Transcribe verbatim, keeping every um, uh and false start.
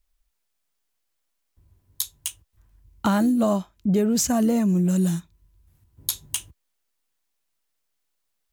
À ń lọ Jerúsálẹ́mù lọ́la.